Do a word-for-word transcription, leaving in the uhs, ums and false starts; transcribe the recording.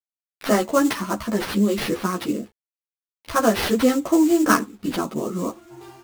在观察他的行为时发觉，他的时间空间感比较薄弱，